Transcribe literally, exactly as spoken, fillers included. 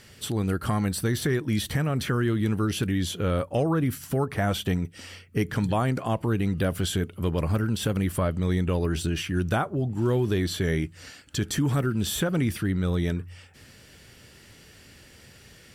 In their comments, they say at least ten Ontario universities uh, already forecasting a combined operating deficit of about one hundred seventy-five million dollars this year. That will grow, they say, to two hundred seventy-three million dollars